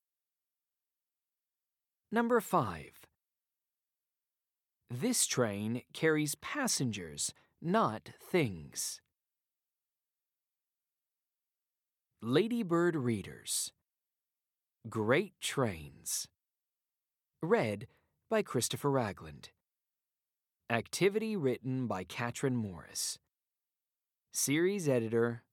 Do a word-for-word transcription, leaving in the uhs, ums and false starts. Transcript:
Number five. This train carries passengers, not things. Ladybird Readers. Great Trains. Read by Christopher Ragland. Activity written by Katrin Morris. Series editor